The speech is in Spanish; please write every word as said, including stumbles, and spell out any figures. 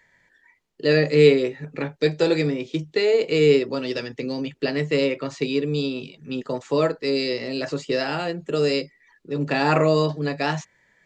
La- eh, respecto a lo que me dijiste, eh, bueno, yo también tengo mis planes de conseguir mi, mi confort eh, en la sociedad dentro de, de un carro, una casa.